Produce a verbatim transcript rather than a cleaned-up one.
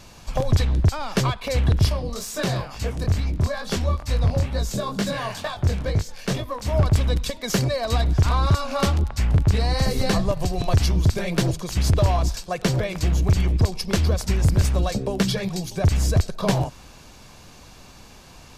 Hold it, uh, I can't control the sound. If the beat grabs you up, then hold yourself down. Captain bass, give a roar to the kick and snare like uh-huh. Yeah, yeah. I love it when my jewels dangles, cause we stars like the Bengals. When you approach me, address me as Mister like Bojangles. That's the set the calm.